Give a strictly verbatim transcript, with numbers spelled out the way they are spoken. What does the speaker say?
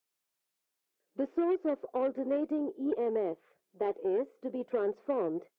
The source of alternating E M F, that is, to be transformed,